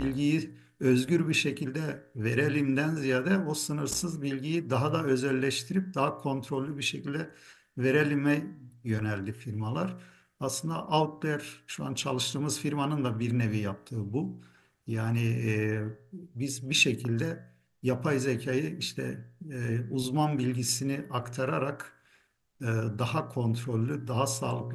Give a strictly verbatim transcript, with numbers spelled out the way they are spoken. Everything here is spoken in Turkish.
bilgiyi özgür bir şekilde verelimden ziyade o sınırsız bilgiyi daha da özelleştirip daha kontrollü bir şekilde verelime yöneldi firmalar. Aslında Outlier şu an çalıştığımız firmanın da bir nevi yaptığı bu. Yani e, biz bir şekilde yapay zekayı işte e, uzman bilgisini aktararak e, daha kontrollü, daha sağlıklı